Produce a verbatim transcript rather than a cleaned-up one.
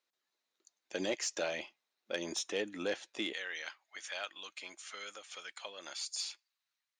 The next day, they instead left the area without looking further for the colonists.